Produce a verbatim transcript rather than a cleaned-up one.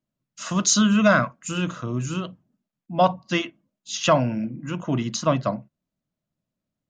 夫妻预案主客语目在详阅课里其中一章。